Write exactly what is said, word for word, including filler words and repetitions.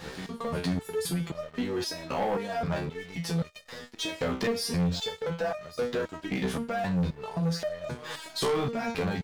gonna do for this week. You were saying, oh yeah, man, you need to like check out this and check out that. And I was like, there could be a different band and all this kind of stuff. So I went back and I